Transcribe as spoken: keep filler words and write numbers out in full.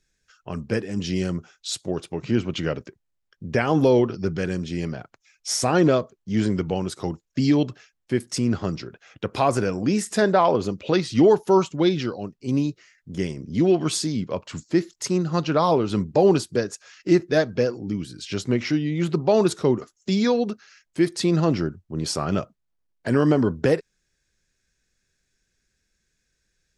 on BetMGM Sportsbook. Here's what you got to do. Download the BetMGM app. Sign up using the bonus code field fifteen hundred. Deposit at least ten dollars and place your first wager on any game. You will receive up to fifteen hundred dollars in bonus bets if that bet loses. Just make sure you use the bonus code field fifteen hundred when you sign up. And remember, bet